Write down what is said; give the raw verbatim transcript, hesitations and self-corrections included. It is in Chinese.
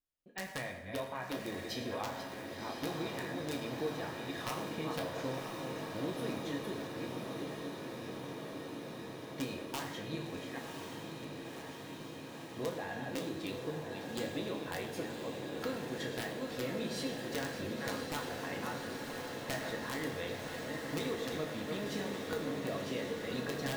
F M 幺八六六七六二，由维展为您播讲长篇小说《无罪之罪》第二十一回。罗兰没有结婚，也没有孩子，更不是在甜蜜幸福家庭长大的孩子。但是他认为，没有什么比冰箱更能表现一个家